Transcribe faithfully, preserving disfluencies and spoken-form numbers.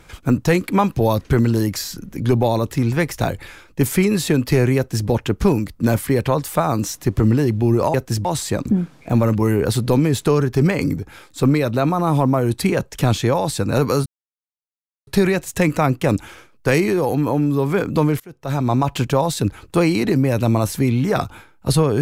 Men tänker man på att Premier Leagues globala tillväxt här, det finns ju en teoretisk bortre punkt när flertalet fans till Premier League bor i Asien mm. än vad de bor i, alltså de är ju större till mängd. Så medlemmarna har majoritet kanske i Asien. Alltså, teoretiskt tänkt tanken, det är ju om, om de vill flytta hemma matcher till Asien, då är det medlemmarnas vilja. Alltså